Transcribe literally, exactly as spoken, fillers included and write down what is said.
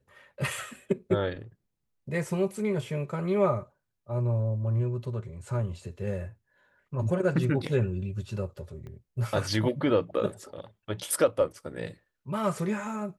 はい。で、その次の瞬間には、あの、もう入部届にサインしてて、まあ、これが地獄への入り口だったという。あ、地獄だったんですか。まあ、きつかったんですかね。まあ、そりゃあ、